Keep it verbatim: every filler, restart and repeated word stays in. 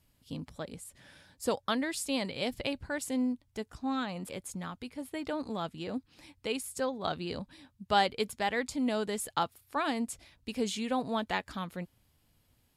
taking place. So understand, if a person declines, it's not because they don't love you. They still love you, but it's better to know this up front because you don't want that confrontation.